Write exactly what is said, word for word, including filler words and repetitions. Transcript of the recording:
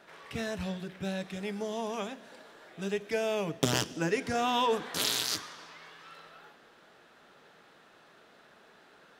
Can't hold it back anymore. Let it go, let it go.